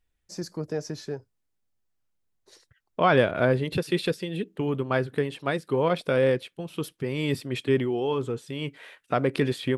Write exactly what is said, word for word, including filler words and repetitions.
Vocês curtem assistir? Olha, a gente assiste assim de tudo, mas o que a gente mais gosta é tipo um suspense misterioso, assim, sabe aqueles filmes